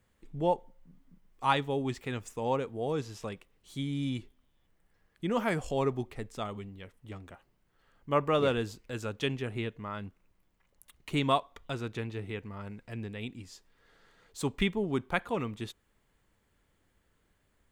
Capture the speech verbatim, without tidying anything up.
what I've always kind of thought it was is like he, you know how horrible kids are when you're younger. My brother yeah. is, is a ginger-haired man, came up as a ginger-haired man in the nineties. So people would pick on him just